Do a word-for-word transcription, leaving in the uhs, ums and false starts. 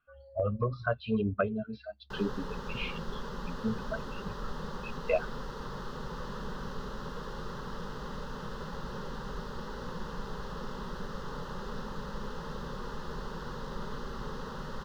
Although searching in binary search tree with the machine, you won't find anything in there.